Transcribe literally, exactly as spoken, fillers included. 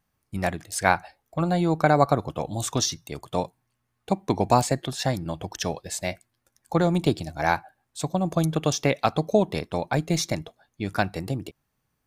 になるんですが、この内容からわかることをもう少し言っておくと、トップ ごパーセント 社員の特徴ですね。これを見ていきながら、そこのポイントとして後工程と相手視点という観点で見て、